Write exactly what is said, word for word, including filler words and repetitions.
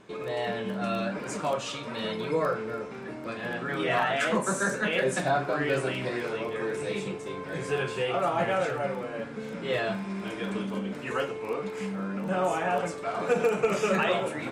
Man, uh, it's called Sheepman. You are a nerd, but yeah, really yeah, not it's, it's, it's Capcom really, doesn't pay really the localization team. Right? Is it a big? Oh no, I got it right away. Yeah. I get told me. You read the book? Or no, no I haven't. About? I